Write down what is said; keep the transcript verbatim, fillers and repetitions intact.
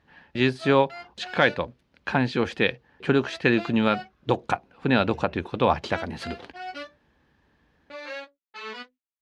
事実上しっかりと監視をして協力している国はどこか、船はどこかということを明らかにする。